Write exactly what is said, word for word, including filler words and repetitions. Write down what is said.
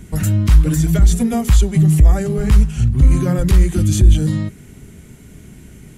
But is it fast enough so we can fly away? We gotta make a decision.